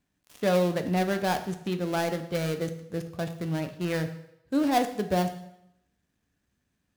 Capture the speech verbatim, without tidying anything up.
show that never got to see the light of day, this, this question right here. Who has the best